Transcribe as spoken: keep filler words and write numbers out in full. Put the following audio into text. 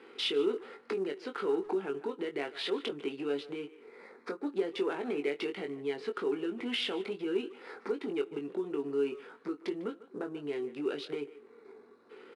sử, kim ngạch xuất khẩu của Hàn Quốc đã đạt sáu trăm tỷ đô la, và quốc gia châu Á này đã trở thành nhà xuất khẩu lớn thứ sáu thế giới, với thu nhập bình quân đầu người vượt trên mức ba mươi nghìn đô la.